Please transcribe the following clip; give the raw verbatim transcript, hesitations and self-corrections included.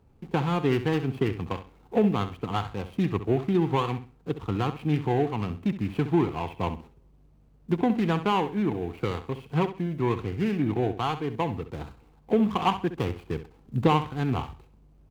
De H D vijfenzeventig, ondanks de agressieve profielvorm, het geluidsniveau van een typische voerhalsband. De Continental Euro Service helpt u door geheel Europa bij bandenpech, ongeacht het tijdstip, dag en nacht.